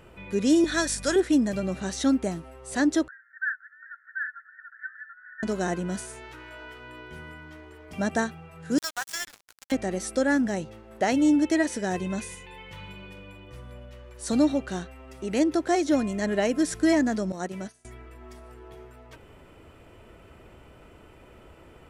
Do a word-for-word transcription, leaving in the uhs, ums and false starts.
グリーンハウスドルフィンなどのファッション店、産直などがあります。また、フードバトルを含めたレストラン街、ダイニングテラスがあります。その他、イベント会場になるライブスクエアなどもあります。